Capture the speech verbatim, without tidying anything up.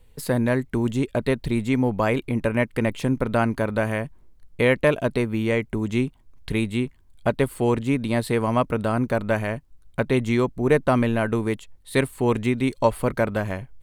B S N L to ਜੀ ਅਤੇ three G mobile internet connection ਪ੍ਰਦਾਨ ਕਰਦਾ ਹੈ। ਏਅਰਟੈੱਲ ਅਤੇ ਵੀ ਆਈ ਟੂ ਜੀ, ਥ੍ਰੀ ਜੀ ਅਤੇ ਫੋਰ ਜੀ ਦੀਆਂ ਸੇਵਾਵਾਂ ਪ੍ਰਦਾਨ ਕਰਦਾ ਹੈ ਅਤੇ ਜੀਓ ਪੂਰੇ ਤਾਮਿਲਨਾਡੂ ਵਿੱਚ ਸਿਰਫ਼ ਫੋਰ ਜੀ ਦੀ ਔਫ਼ਰ ਕਰਦਾ ਹੈ।